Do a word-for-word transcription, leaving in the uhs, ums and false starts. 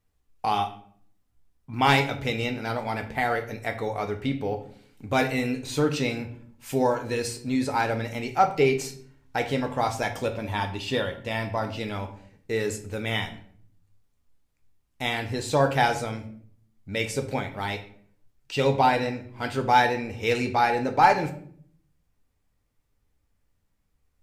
uh, my opinion, and I don't want to parrot and echo other people, but in searching for this news item and any updates, I came across that clip and had to share it. Dan Bongino is the man. And his sarcasm makes a point, right? Joe Biden, Hunter Biden, Haley Biden, the Biden